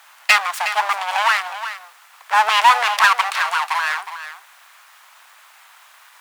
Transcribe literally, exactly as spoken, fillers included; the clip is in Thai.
อ่านหนังสือพิมพ์วันนี้หรือยังเรามาเรื่องเงินทองเป็นข่าวใหญ่กันแล้ว